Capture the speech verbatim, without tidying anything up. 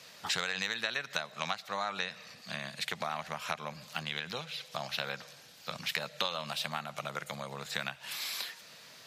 Sobre el nivel de alerta, lo más probable eh, es que podamos bajarlo a nivel dos. Vamos a ver, nos queda toda una semana para ver cómo evoluciona